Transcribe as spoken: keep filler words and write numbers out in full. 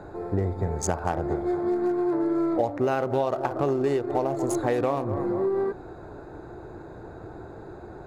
lekin zahardek. Otlar bor aqlli, qolasiz hayron.